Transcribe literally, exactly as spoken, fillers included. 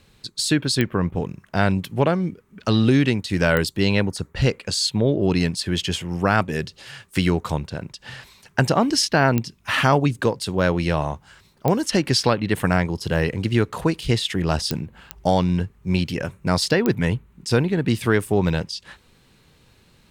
Super, super important. And what I'm alluding to there is being able to pick a small audience who is just rabid for your content. And to understand how we've got to where we are, I want to take a slightly different angle today and give you a quick history lesson on media. Now, stay with me. It's only going to be three or four minutes.